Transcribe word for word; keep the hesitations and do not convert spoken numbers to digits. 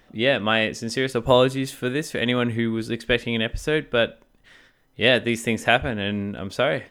Yeah, my sincerest apologies for this, for anyone who was expecting an episode, but yeah, these things happen and I'm sorry.